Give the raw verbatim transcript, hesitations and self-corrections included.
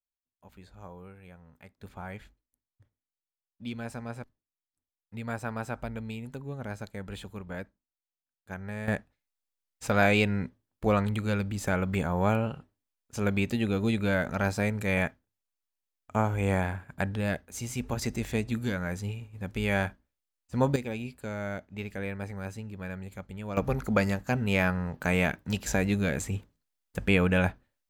office hour yang eight to five. Di masa-masa di masa-masa pandemi ini tuh gue ngerasa kayak bersyukur banget karena selain pulang juga lebih bisa lebih awal, selebih itu juga gue juga ngerasain kayak oh ya ada sisi positifnya juga nggak sih? Tapi ya semua balik lagi ke diri kalian masing-masing gimana menyikapinya, walaupun kebanyakan yang kayak nyiksa juga sih. Tapi ya udahlah,